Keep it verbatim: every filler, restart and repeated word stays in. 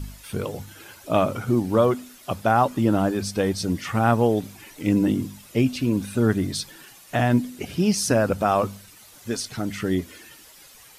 Phil, uh, who wrote about the United States and traveled in the eighteen thirties. And he said about this country,